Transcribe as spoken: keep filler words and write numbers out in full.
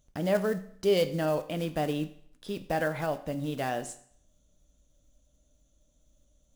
I never did know anybody keep better health than he does.